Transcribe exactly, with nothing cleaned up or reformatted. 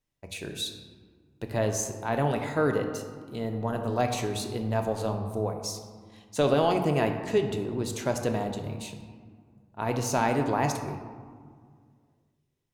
lectures, because I'd only heard it in one of the lectures in Neville's own voice. So the only thing I could do was trust imagination. I decided last week